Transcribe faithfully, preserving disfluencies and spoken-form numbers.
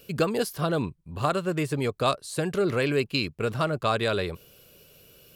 ఈ గమ్యస్థానం భారతదేశం యొక్క సెంట్రల్ రైల్వేకి ప్రధాన కార్యాలయం.